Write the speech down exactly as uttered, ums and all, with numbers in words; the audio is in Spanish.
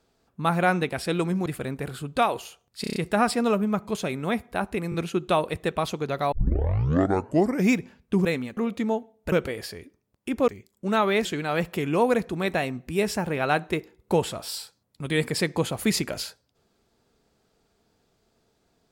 más grande que hacer lo mismo y diferentes resultados. Si estás haciendo las mismas cosas y no estás teniendo resultados, este paso que te acabo de corregir tu premio. Por último, P P S. Y por una vez y una vez que logres tu meta, empieza a regalarte cosas. No tienes que ser cosas físicas.